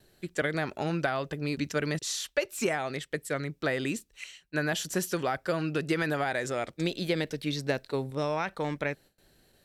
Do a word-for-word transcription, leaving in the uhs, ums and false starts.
ktoré nám on dal, tak my vytvoríme špeciálny, špeciálny playlist na našu cestu vlakom do Demenová rezort. My ideme totiž s Datkou vlakom pre